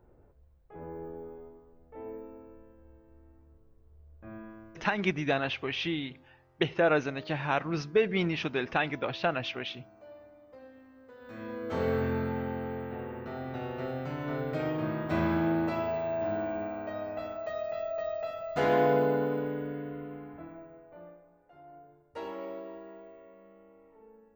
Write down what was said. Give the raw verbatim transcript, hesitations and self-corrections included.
تنگ دیدنش باشی بهتر از اینه که هر روز ببینیش و دلتنگ داشتنش باشی.